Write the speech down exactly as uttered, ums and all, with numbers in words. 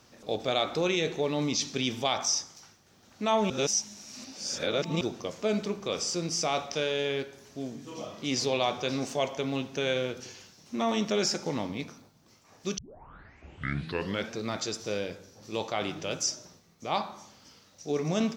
Operatorii economici privați n-au interes să reducă, pentru că sunt sate cu izolate, nu foarte multe, n-au interes economic. Duce internet în aceste localități, da? Urmând